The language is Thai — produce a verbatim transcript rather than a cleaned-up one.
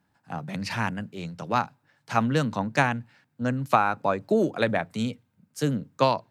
แบงก์ชาตินั่นเองแต่ว่าทำเรื่องของการเงินฝากปล่อยกู้อะไรแบบนี้ซึ่งก็